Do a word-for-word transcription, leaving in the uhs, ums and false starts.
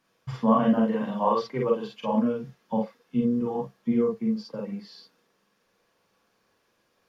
Wolff war einer der Herausgeber des Journal of Indo-European Studies.